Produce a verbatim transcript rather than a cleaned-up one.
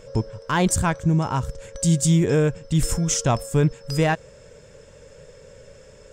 Eintrag Nummer acht. Die, die, äh, die Fußstapfen werden